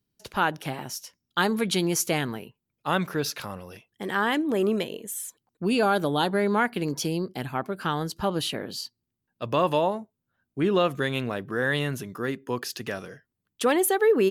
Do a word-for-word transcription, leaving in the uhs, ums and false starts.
podcast. I'm Virginia Stanley. I'm Chris Connolly. And I'm Lainey Mays. We are the library marketing team at HarperCollins Publishers. Above all, we love bringing librarians and great books together. Join us every week